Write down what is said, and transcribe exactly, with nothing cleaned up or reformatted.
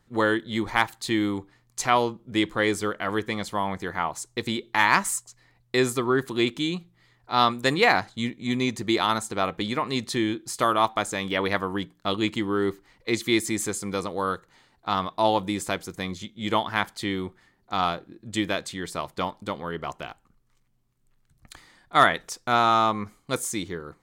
where you have to tell the appraiser everything that's wrong with your house. If he asks, is the roof leaky? Um, then yeah, you, you need to be honest about it, but you don't need to start off by saying, yeah, we have a, re- a leaky roof, H V A C system doesn't work, um, all of these types of things. You, you don't have to uh, do that to yourself. Don't don't worry about that. All right, um, let's see here.